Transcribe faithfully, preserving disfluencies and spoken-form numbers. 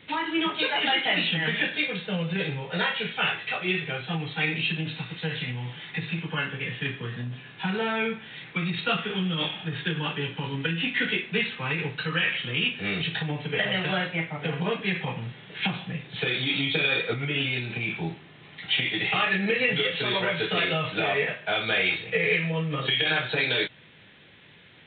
Why do we not do that both ends? Because people just don't want to do it anymore. And actual fact, a couple of years ago, someone was saying you shouldn't stuff a turkey anymore because people find they get food poisoning. Hello, whether you stuff it or not, there still might be a problem. But if you cook it this way or correctly, mm. which will come on to a bit later, there won't be a problem. There won't be a problem. Trust me. So you, you said a, a million people cheated. I had a million hits on my website last year. Yeah. Amazing. In one month. So you don't have to take notes.